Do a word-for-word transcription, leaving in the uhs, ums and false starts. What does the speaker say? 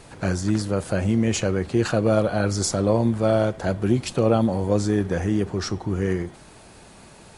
عزیز و فهیم شبکه خبر، عرض سلام و تبریک دارم آغاز دهه پرشکوه